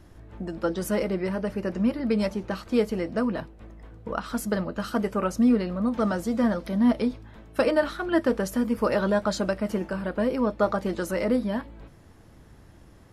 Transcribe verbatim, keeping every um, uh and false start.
ضد الجزائر بهدف تدمير البنية التحتية للدولة. وحسب المتحدث الرسمي للمنظمة زيدان القنائي، فإن الحملة تستهدف إغلاق شبكات الكهرباء والطاقة الجزائرية